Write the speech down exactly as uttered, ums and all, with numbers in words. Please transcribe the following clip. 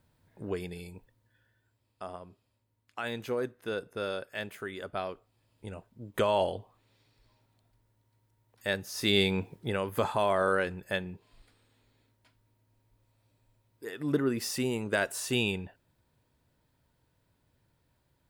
waning. Um, I enjoyed the, the entry about, you know, Gaul and seeing, you know, Vahar and, and literally seeing that scene